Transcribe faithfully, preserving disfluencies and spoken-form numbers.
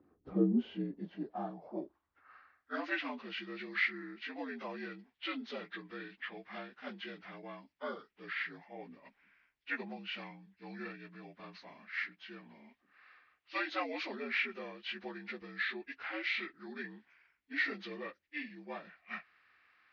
疼惜以及爱护。然后非常可惜的就是齐柏林导演正在准备筹拍《看见台湾二》的时候呢，这个梦想永远也没有办法实现了。所以在我所认识的齐柏林这本书一开始，如林你选择了意外，